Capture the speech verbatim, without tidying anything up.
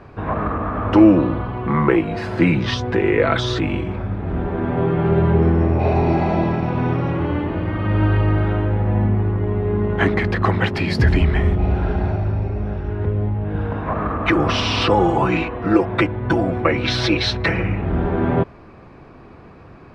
Tú me hiciste así. ¿En qué te convertiste? Dime. Yo soy lo que tú me hiciste.